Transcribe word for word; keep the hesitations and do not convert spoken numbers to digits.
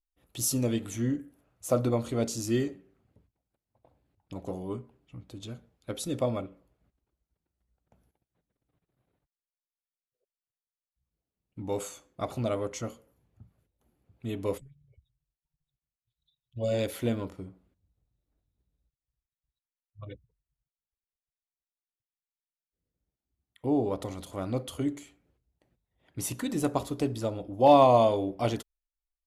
Piscine avec vue, salle de bain privatisée. Encore heureux, j'ai envie de te dire. La piscine est pas mal. Bof. Après, on a la voiture. Mais bof. Ouais, flemme un peu. Ouais. Oh, attends, je vais trouver un autre truc. Mais c'est que des appart hôtels bizarrement. Waouh! Ah, j'ai trouvé.